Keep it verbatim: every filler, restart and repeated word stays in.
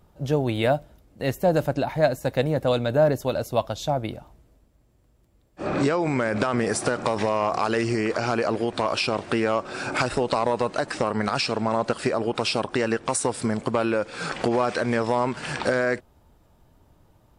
جوية استهدفت الأحياء السكنية والمدارس والأسواق الشعبية. يوم دامي استيقظ عليه أهالي الغوطة الشرقية، حيث تعرضت أكثر من عشر مناطق في الغوطة الشرقية لقصف من قبل قوات النظام.